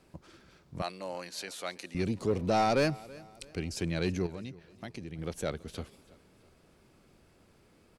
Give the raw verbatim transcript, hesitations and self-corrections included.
vanno in senso anche di ricordare, per insegnare ai giovani, ma anche di ringraziare. Questo